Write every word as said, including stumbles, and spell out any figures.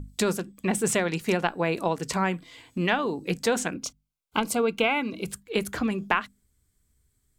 Does it necessarily feel that way all the time? No, it doesn't. And so again, it's it's coming back